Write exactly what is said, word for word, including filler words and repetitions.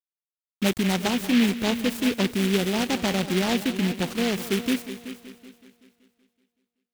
με την αβάσιμη υπόθεση ότι η Ελλάδα παραβιάζει την υποχρέωσή της